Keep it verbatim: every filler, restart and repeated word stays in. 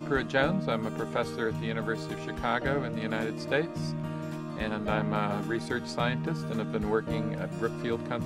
Pruitt Jones. I'm a professor at the University of Chicago in the United States, and I'm a research scientist and have been working at Brookfield Company